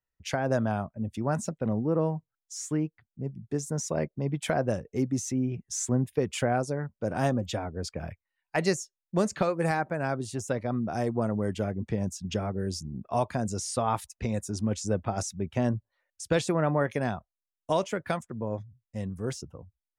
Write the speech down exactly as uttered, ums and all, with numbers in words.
try them out. And if you want something a little sleek, maybe business-like, maybe try the A B C Slim Fit trouser. But I am a joggers guy. I just, once COVID happened, I was just like, I'm, I want to wear jogging pants and joggers and all kinds of soft pants as much as I possibly can, especially when I'm working out. Ultra comfortable and versatile.